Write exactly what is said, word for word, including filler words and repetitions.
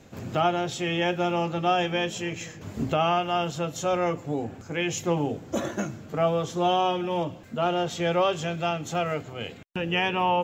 Danas je jedan od najvećih dana za crkvu Hristovu, pravoslavnu. Danas je rođendan crkve. Njeno